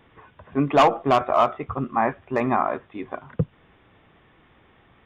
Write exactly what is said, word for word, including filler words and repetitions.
Sie sind laubblattartig und meist länger als dieser.